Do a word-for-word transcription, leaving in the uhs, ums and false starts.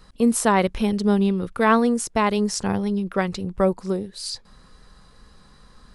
Inside, a pandemonium of growling, spatting, snarling, and grunting broke loose.